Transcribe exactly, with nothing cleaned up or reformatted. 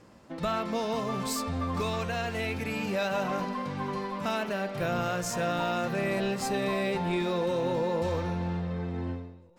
Vamos con alegría a la casa del Señor.